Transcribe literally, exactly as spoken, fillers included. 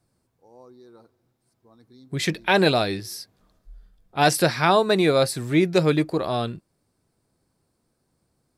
We should analyze as to how many of us read the Holy Quran